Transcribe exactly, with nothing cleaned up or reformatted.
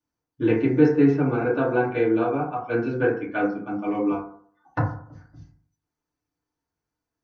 L'equip vesteix samarreta blanca i blava a franges verticals i pantaló blau.